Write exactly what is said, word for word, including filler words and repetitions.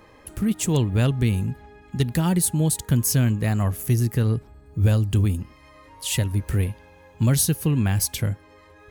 spiritual well-being that God is most concerned than our physical well-doing. Shall we pray? Merciful Master,